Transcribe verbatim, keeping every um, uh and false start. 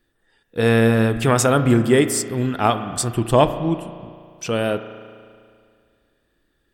که مثلا بیل گیتس اون مثلا تو تاپ بود، شاید